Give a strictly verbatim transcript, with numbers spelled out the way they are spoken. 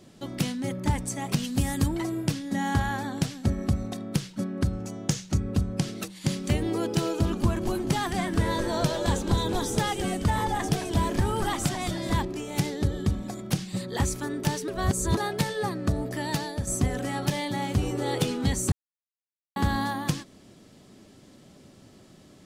Que me tacha y me anula. Tengo todo el cuerpo encadenado, las manos agrietadas, mil arrugas en la piel. Las fantasmas pasan en la nuca, se reabre la herida y me sale.